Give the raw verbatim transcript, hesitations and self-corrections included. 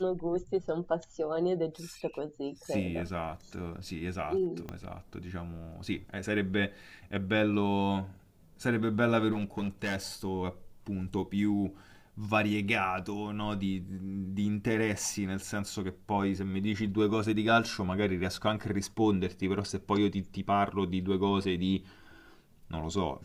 sono gusti, sono passioni ed è giusto così, Sì, credo. esatto, sì, Mm. esatto, esatto, diciamo, sì, eh, sarebbe, è bello, sarebbe bello avere un contesto appunto più variegato, no, di, di interessi, nel senso che poi se mi dici due cose di calcio magari riesco anche a risponderti, però se poi io ti, ti parlo di due cose di, non lo so,